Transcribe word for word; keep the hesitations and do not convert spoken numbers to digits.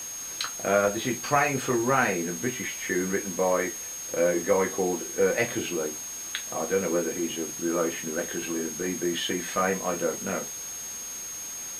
Uh, this is Praying for Rain, a British tune written by uh, a guy called uh, Eckersley. I don't know whether he's a relation of Eckersley of B B C fame, I don't know.